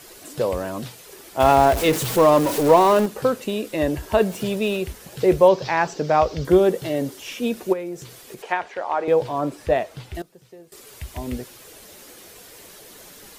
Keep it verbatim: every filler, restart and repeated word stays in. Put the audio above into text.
still around. Uh, it's from Ron Purty and H U D T V. They both asked about good and cheap ways to capture audio on set. Emphasis on the